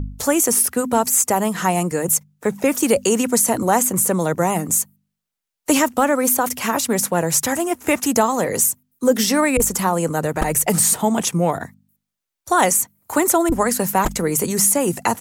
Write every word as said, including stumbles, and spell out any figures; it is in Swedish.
Place a scoop-up stunning high-end goods for fifty to eighty percent less than similar brands. They have buttery soft cashmere sweaters starting at fifty dollars, luxurious Italian leather bags, and so much more. Plus, Quince only works with factories that use safe, ethical